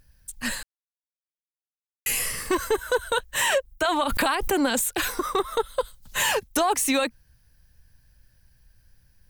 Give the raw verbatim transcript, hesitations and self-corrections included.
Tavo katinas toks juok